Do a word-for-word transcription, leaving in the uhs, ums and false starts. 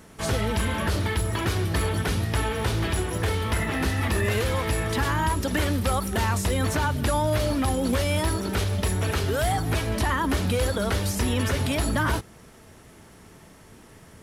Been rough now since I don't know when. Every time I get up, seems I get knocked